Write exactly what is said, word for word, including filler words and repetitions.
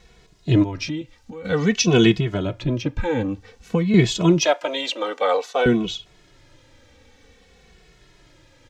Emoji were originally developed in Japan for use on Japanese mobile phones.